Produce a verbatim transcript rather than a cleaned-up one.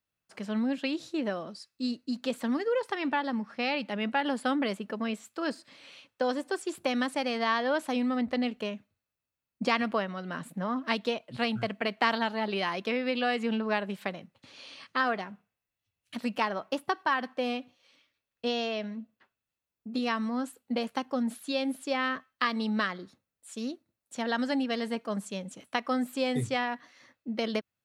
que son muy rígidos y, y que son muy duros también para la mujer y también para los hombres. Y como dices tú, todos estos sistemas heredados, hay un momento en el que ya no podemos más, ¿no? Hay que reinterpretar la realidad, hay que vivirlo desde un lugar diferente. Ahora, Ricardo, esta parte, eh, digamos, de esta conciencia animal, ¿sí? Si hablamos de niveles de conciencia, esta conciencia sí. del